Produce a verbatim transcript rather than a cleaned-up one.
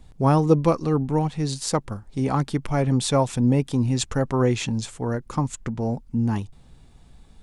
While the butler brought his supper, he occupied himself in making his preparations for a comfortable night.